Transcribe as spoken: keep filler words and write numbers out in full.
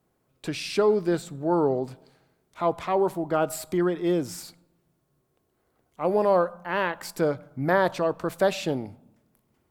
to show this world how powerful God's Spirit is. I want our acts to match our profession.